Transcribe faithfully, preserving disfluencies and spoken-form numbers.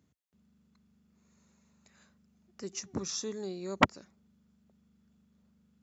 ты чепушильный епта